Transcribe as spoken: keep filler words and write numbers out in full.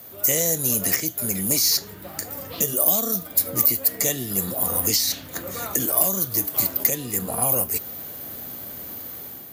تاني بختم المسك. الأرض بتتكلم أرابيسك، الأرض بتتكلم عربي.